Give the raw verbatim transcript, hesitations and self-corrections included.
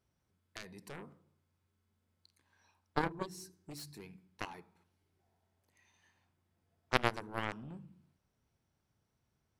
editor. Always with string type. Another one.